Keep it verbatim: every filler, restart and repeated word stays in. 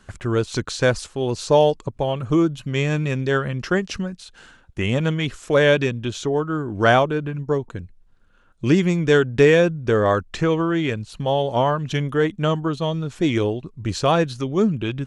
After a successful assault upon Hood's men in their entrenchments, the enemy fled in disorder, routed and broken. Leaving their dead, their artillery, and small arms in great numbers on the field, besides the wounded,